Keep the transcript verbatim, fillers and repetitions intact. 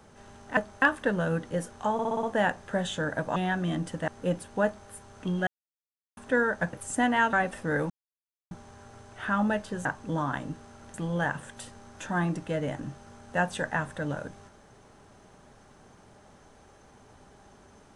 Afterload is all that pressure of jam into that. It's what's left after it's sent out drive-through. How much is that line left trying to get in? That's your afterload.